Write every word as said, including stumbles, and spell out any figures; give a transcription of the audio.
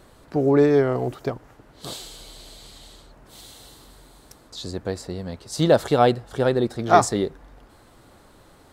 pour rouler euh, en tout terrain. Je les ai pas essayés, mec. Si, la freeride, freeride électrique, j'ai ah. essayé.